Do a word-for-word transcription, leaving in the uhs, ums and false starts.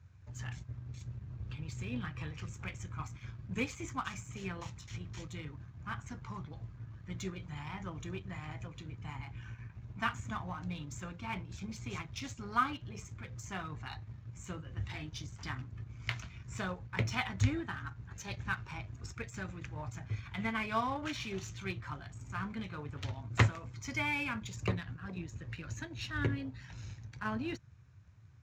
So can you see, like a little spritz across? This is what I see a lot of people do. That's a puddle. They do it there, they'll do it there, they'll do it there. That's not what I mean. So again, you can see I just lightly spritz over so that the page is damp. So I, I do that, I take that spritz over with water, and then I always use three colours. So I'm going to go with the warm. So for today I'm just going to, I'll use the Pure Sunshine, I'll use